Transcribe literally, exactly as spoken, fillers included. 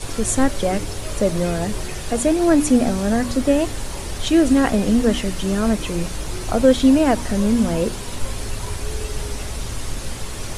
"The subject," said Nora. "Has anyone seen Eleanor today? She was not in English or geometry, although she may have come in late."